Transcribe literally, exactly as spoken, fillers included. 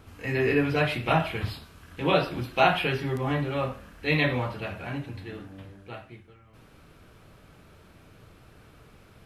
It, it, it was actually Bachelors. It was. It was Bachelors who were behind it all. They never wanted to have anything to do with black people.